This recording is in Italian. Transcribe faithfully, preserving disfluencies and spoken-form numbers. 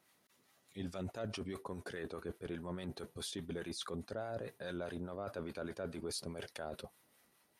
Il vantaggio più concreto che per il momento è possibile riscontrare è la rinnovata vitalità di questo mercato.